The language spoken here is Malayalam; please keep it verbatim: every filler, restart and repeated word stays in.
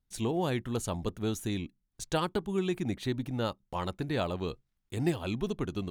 സ്ലോ ആയിട്ടുള്ള സമ്പദ്വ്യവസ്ഥയിൽ സ്റ്റാർട്ടപ്പുകളിലേക്ക് നിക്ഷേപിക്കുന്ന പണത്തിന്റെ അളവ് എന്നെ അത്ഭുതപ്പെടുത്തുന്നു.